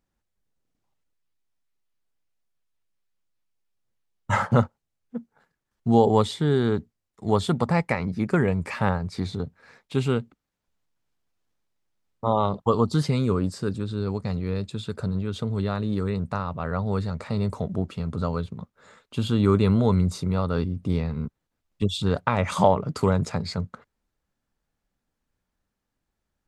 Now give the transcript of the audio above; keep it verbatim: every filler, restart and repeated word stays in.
我我是我是不太敢一个人看，其实就是啊、我我之前有一次就是我感觉就是可能就生活压力有点大吧，然后我想看一点恐怖片，不知道为什么，就是有点莫名其妙的一点就是爱好了，突然产生。